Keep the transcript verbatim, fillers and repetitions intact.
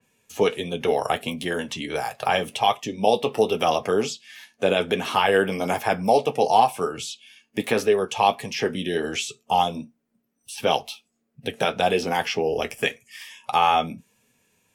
foot in the door. I can guarantee you that. I have talked to multiple developers that have been hired, and then I've had multiple offers because they were top contributors on Svelte. Like that, that is an actual like thing. Um,